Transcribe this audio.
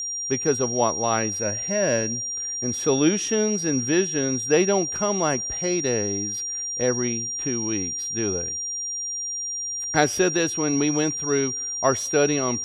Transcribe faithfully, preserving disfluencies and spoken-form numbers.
because of what lies ahead. And solutions and visions, they don't come like paydays every two weeks, do they? I said this when we went through our study on